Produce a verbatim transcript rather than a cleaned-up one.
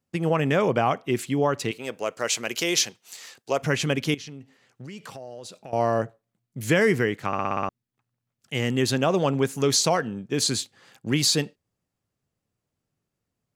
Thing you want to know about if you are taking a blood pressure medication. Blood pressure medication recalls are very, very common. And there's another one with losartan. This is recent